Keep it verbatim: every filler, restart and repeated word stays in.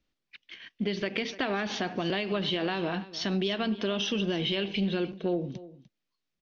Des d'aquesta bassa, quan l'aigua es gelava, s'enviaven trossos de gel fins al pou.